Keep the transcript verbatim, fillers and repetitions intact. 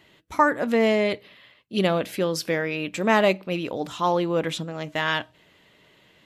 part of it. You know, it feels very dramatic, maybe old Hollywood or something like that.